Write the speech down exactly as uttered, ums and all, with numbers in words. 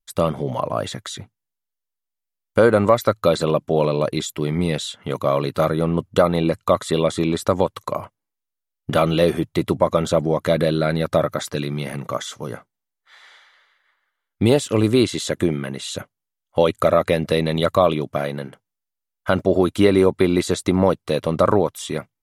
staan humalaiseksi. Pöydän vastakkaisella puolella istui mies, joka oli tarjonnut Danille kaksi lasillista vodkaa. Dan löyhytti tupakan savua kädellään ja tarkasteli miehen kasvoja. Mies oli viisissä kymmenissä, hoikkarakenteinen ja kaljupäinen. Hän puhui kieliopillisesti moitteetonta ruotsia,